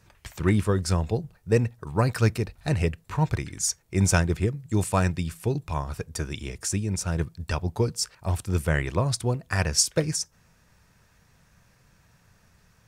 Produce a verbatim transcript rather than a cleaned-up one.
three for example, then right-click it and hit Properties. Inside of here, you'll find the full path to the E X E inside of double quotes. After the very last one, add a space,